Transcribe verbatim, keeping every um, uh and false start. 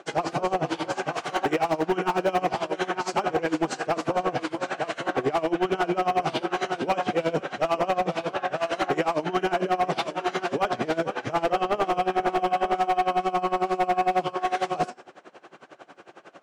يوم على صدر المصطفى يوم على وجه الثرى يوم على وجه الثرى